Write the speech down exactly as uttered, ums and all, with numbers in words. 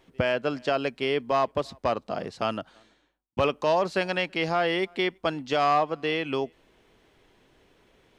पैदल चल के वापस परत आए सन। बलकौर सिंह ने कहा है कि पंजाब दे लोक